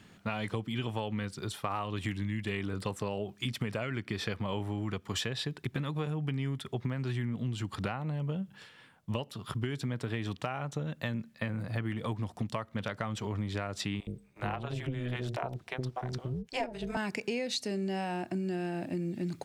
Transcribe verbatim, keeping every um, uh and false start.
Nou, ik hoop in ieder geval met het verhaal dat jullie nu delen dat er al iets meer duidelijk is, zeg maar, over hoe dat proces zit. Ik ben ook wel heel benieuwd op het moment dat jullie een onderzoek gedaan hebben. Wat gebeurt er met de resultaten? En, en hebben jullie ook nog contact met de accountantsorganisatie nadat jullie de resultaten bekendgemaakt hebben? Ja, we maken eerst een, een, een, een